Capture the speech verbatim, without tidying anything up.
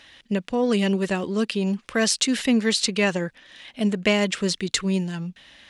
Napoleon, without looking, pressed two fingers together, and the badge was between them.